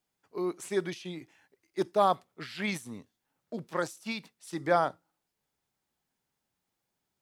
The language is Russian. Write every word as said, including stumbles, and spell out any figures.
следующий этап жизни – упростить себя